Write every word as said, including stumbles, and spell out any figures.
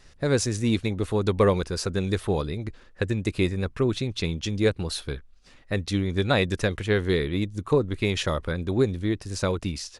ever since the evening before the barometer suddenly falling had indicated an approaching change in the atmosphere, and during the night the temperature varied, the cold became sharper and the wind veered to the southeast.